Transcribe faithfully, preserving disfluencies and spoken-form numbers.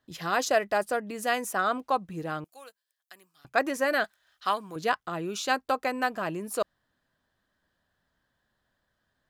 ह्या शर्टाचो डिजायन सामको भिरांकूळ आनी म्हाका दिसना हांव म्हज्या आयुश्यांत तो केन्ना घालीनसो.